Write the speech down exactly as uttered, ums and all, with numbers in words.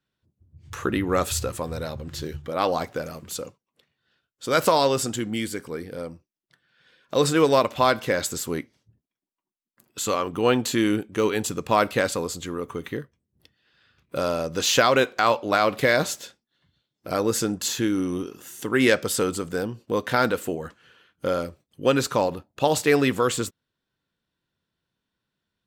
pretty rough stuff on that album too. But I like that album. So, so that's all I listen to musically. Um, I listen to a lot of podcasts this week. So I'm going to go into the podcast I listen to real quick here. Uh, the Shout It Out Loudcast. I listened to three episodes of them. Well, kind of four. Uh, one is called Paul Stanley versus